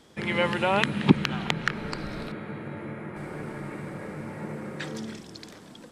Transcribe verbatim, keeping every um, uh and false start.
Thing you've ever done?